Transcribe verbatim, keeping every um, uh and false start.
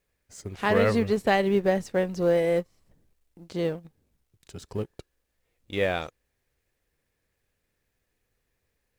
Since How forever. Did you decide to be best friends with June? Just clicked. Yeah.